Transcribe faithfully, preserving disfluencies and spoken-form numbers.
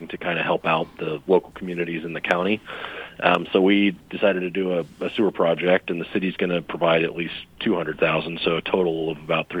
to kind of help out the local communities in the county. Um, so we decided to do a, a sewer project, and the city's going to provide at least two hundred thousand dollars, so a total of about three